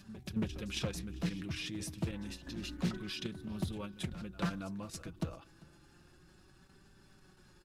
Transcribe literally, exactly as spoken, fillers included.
Mit, mit dem Scheiß, mit dem du schießt, wer nicht durch Google steht, nur so ein Typ mit deiner Maske da.